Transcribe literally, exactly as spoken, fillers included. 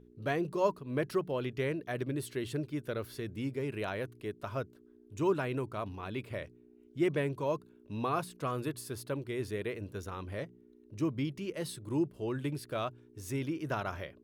Bangkok metropolitan administration کی طرف سے دی گئی رعایت کے تحت جو لائنوں کا مالک ہے یہ بینکاک ماس ٹرانزٹ سسٹم کے زیر انتظام ہے جو B T S group holdings کا ذیلی ادارہ ہے.